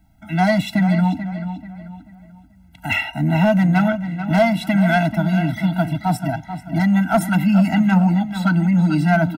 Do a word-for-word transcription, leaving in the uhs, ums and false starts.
لا يشتمل أن هذا النوع لا يشتمل على تغيير الخلقة قصدا، لأن الأصل فيه أنه يقصد منه إزالة